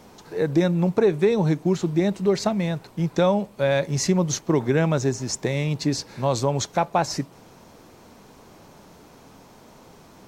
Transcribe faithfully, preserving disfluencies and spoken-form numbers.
não prevê um recurso dentro do orçamento. Então, é, em cima dos programas existentes, nós vamos capacitar